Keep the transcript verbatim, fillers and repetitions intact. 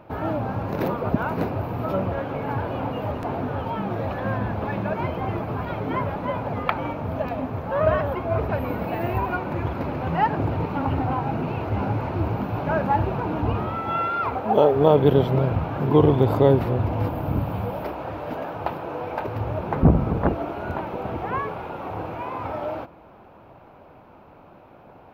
Набережная города Хайфа.